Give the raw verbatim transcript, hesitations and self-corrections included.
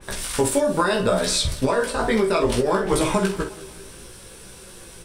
Before Brandeis, wiretapping without a warrant was one hundred percent